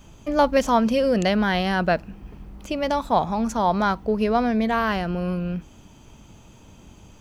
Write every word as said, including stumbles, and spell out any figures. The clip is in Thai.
เราไปซ้อมที่อื่นได้ไหมอ่ะแบบที่ไม่ต้องขอห้องซ้อมอ่ะกูคิดว่ามันไม่ได้อ่ะมึง